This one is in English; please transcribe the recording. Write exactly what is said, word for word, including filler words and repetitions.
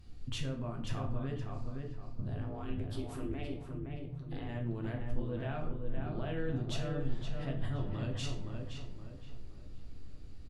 chub on top of it, top of it, that I wanted to keep from me. And when I pulled it out, the lighter the chub hadn't helped much.